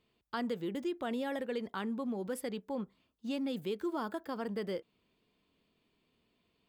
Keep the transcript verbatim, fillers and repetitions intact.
அந்த விடுதி பணியாளர்களின் அன்பும் உபசரிப்பும் என்னை வெகுவாக கவர்ந்தது.